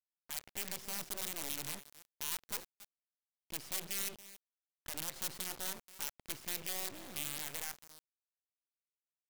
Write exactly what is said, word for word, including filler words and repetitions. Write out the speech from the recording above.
आपके विशेष में नहीं है। आप किसी भी कन्वर्सेशन को, आप किसी भी अगर आप